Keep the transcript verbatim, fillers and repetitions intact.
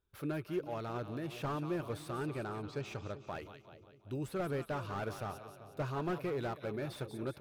افنا کی اولاد نے شام میں غسان کے نام سے شہرت پائی۔ دوسرا بیٹا حارثہ تہامہ کے علاقے میں سکونت